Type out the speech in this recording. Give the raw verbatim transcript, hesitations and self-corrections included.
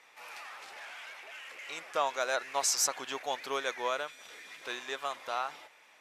Então, galera, nossa, sacudiu o controle agora, pra ele levantar.